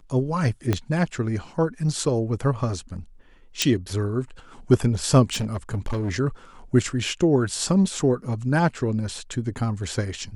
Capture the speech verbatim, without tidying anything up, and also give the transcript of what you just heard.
A wife is naturally heart and soul with her husband, she observed, with an assumption of composure which restored some sort of naturalness to the conversation.